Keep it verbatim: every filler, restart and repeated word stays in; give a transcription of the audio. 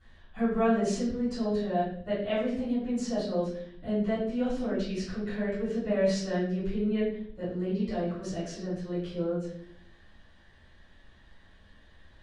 Her brother simply told her that everything had been settled, and that the authorities concurred with the barrister in the opinion that Lady Dyke was accidentally killed.